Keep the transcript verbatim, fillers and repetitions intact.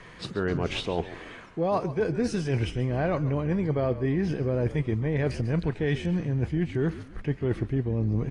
Very much so. Well, th this is interesting. I don't know anything about these, but I think it may have some implication in the future, particularly for people in the